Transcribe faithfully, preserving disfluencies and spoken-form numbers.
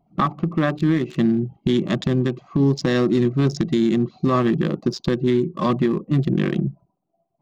After graduation, he attended Full Sail University in Florida to study audio engineering.